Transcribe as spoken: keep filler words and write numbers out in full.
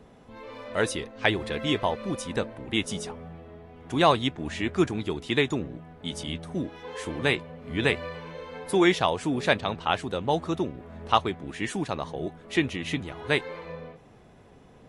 而且还有着猎豹不及的捕猎技巧，主要以捕食各种有蹄类动物以及兔、鼠类、鱼类。作为少数擅长爬树的猫科动物，它会捕食树上的猴，甚至是鸟类。